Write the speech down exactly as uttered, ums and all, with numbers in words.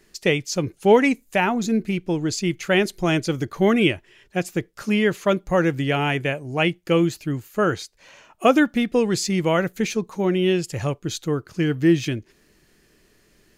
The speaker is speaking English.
States, some forty thousand people receive transplants of the cornea. That's the clear front part of the eye that light goes through first. Other people receive artificial corneas to help restore clear vision.